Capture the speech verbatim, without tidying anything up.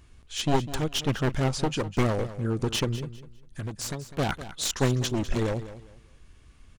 She had touched in her passage a bell near the chimney, and it sank back, strangely pale.